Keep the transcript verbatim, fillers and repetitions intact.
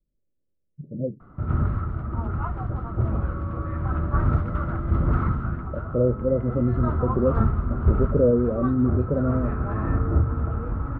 خلاص خلاص مثلا مش محتاج دلوقتي، بكره يا عم بكره انا